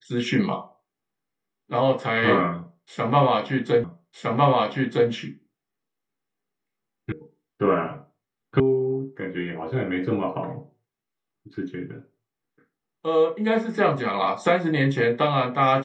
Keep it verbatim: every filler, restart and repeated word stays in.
资讯嘛，然后才想办法去争，嗯、想办法去争取。对啊，都感觉也好像也没这么好，我是觉得。呃，应该是这样讲啦。三十年前，当然大家